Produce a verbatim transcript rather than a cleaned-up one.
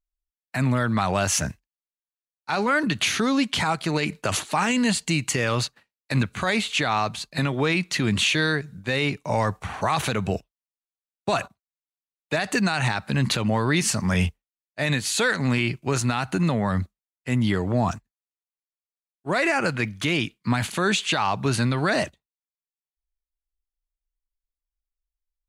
and learned my lesson. I learned to truly calculate the finest details and to price jobs in a way to ensure they are profitable. But that did not happen until more recently, and it certainly was not the norm in year one. Right out of the gate, my first job was in the red.